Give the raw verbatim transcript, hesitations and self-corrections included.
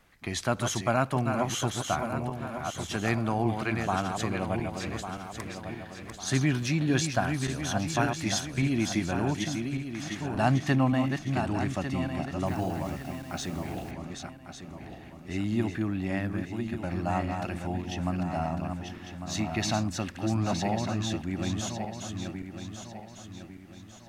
che è stato superato un grosso ostacolo, procedendo oltre il palazzo dell'avarizia. Se Virgilio e Stazio sono fatti spiriti veloci, Dante non è che duri fatica, lavora a seguire. E io più lieve che per l'altre voci mandava, sì che senza alcun lavoro seguiva in sogno.